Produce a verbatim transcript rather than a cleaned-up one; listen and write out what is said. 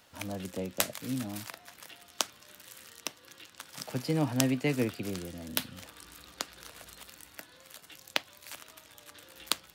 花火大会いいな。こっちの花火大会より綺麗じゃないんだ。